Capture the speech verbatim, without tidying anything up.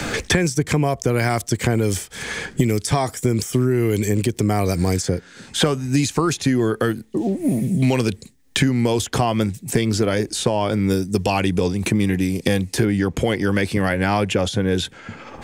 tends to come up that I have to kind of, you know, talk them through and, and get them out of that mindset. So these first two are, are one of the two most common things that I saw in the, the bodybuilding community. And to your point you're making right now, Justin, is